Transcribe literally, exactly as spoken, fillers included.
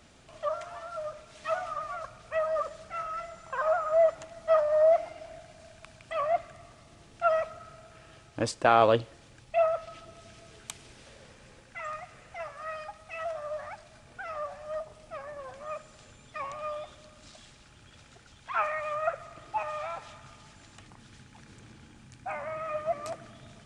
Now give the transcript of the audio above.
That's Dolly.